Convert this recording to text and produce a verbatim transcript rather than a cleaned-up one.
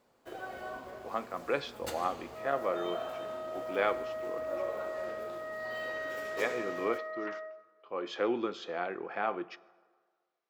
Och han kan bresta och av i kävarrök och glävostråk. Jag är lötur, ta i solen ser och havet